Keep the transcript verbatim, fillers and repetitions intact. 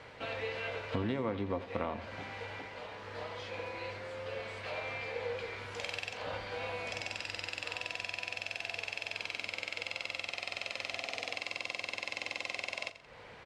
влево либо вправо.